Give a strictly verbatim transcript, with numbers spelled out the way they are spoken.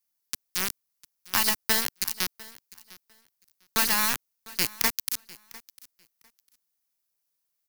à la fin, à la fin, à la fin, voilà, voilà.